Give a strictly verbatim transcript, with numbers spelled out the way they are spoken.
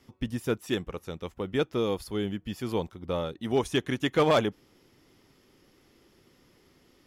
пятьдесят семь процентов побед в свой эм ви пи сезон, когда его все критиковали.